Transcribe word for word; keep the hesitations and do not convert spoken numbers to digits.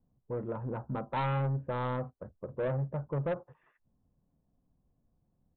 por las, las matanzas, pues por todas estas cosas,